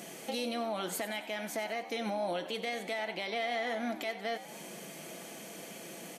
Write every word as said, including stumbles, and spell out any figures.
Nyúlsz, nekem szerető múlt, idez gergelyen, kedves